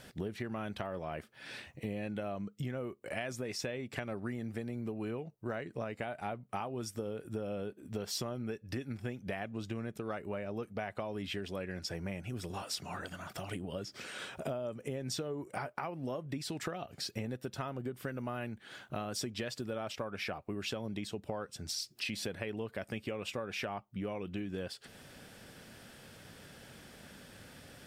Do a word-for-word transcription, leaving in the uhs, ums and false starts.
lived here my entire life. And, um, you know, as they say, kind of reinventing the wheel, right? Like I, I, I was the, the, the son that didn't think dad was doing it the right way. I look back all these years later and say, man, he was a lot smarter than I thought he was. Um, and so I, I would love diesel trucks. And at the time, a good friend of mine, uh, suggested that I start a shop. We were selling diesel parts, and she said, hey, look, I think you ought to start a shop. You ought to do this.